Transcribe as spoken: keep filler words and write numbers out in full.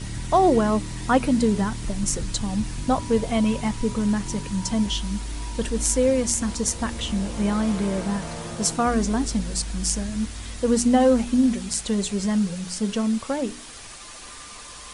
"Oh well, I can do that then," said Tom, not with any epigrammatic intention, but with serious satisfaction at the idea that, as far as Latin was concerned, there was no hindrance to his resembling Sir John Craik.